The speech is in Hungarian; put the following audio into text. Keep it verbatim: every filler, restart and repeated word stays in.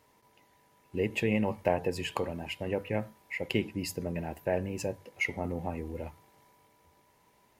Lépcsőjén ott állt ezüstkoronás nagyapja, s a kék víztömegen át felnézett a suhanó hajóra.